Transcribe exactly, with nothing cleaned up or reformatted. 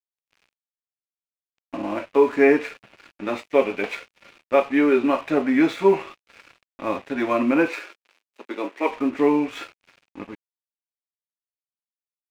I okayed and I started it. That view is not terribly useful. I'll tell you one minute. I've got plot controls.